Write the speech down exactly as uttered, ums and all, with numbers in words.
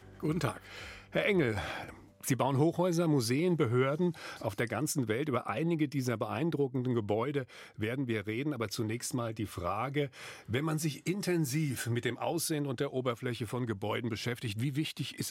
Guten Tag. Herr Engel, Sie bauen Hochhäuser, Museen, Behörden auf der ganzen Welt. Über einige dieser beeindruckenden Gebäude werden wir reden. Aber zunächst mal die Frage, wenn man sich intensiv mit dem Aussehen und der Oberfläche von Gebäuden beschäftigt, wie wichtig ist